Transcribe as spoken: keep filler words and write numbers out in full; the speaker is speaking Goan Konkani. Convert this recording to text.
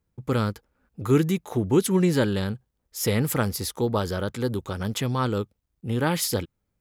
उपरांत गर्दी खूबच उणी जाल्ल्यान सॅन फ्रांसिस्को बाजारांतल्या दुकानांचे मालक निराश जाले.